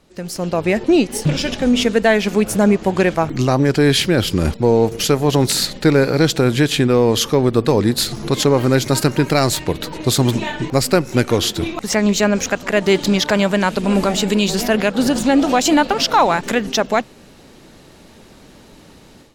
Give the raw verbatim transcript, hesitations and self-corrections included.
W tym Sądowie nic. Troszeczkę mi się wydaje, że wójt z nami pogrywa. Dla mnie to jest śmieszne, bo przewożąc tyle resztę dzieci do szkoły, do Dolic, to trzeba wynająć następny transport. To są następne koszty. Specjalnie wziąłem na przykład kredyt mieszkaniowy na to, bo mogłam się wynieść do Stargardu ze względu właśnie na tą szkołę. Kredyt trzeba płacić.